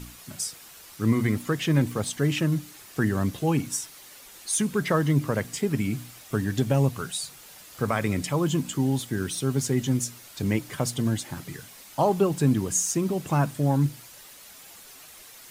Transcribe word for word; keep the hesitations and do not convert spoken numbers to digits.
removing friction and frustration for your employees, supercharging productivity for your developers, providing intelligent tools for your service agents to make customers happier, all built into a single platform